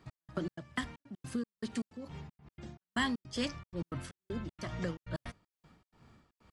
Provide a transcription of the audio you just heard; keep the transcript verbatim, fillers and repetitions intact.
còn hợp tác địa phương với Trung Quốc. Ba người chết gồm một phụ nữ bị chặt đầu ở